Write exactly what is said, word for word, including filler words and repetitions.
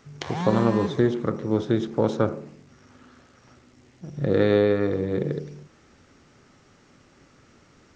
Estou falando a vocês para que vocês possam é,